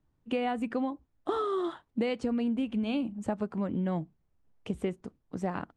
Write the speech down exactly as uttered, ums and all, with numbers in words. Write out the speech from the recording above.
Quedé así como, ¡ah! De hecho, me indigné. O sea, fue como, no, ¿qué es esto? O sea,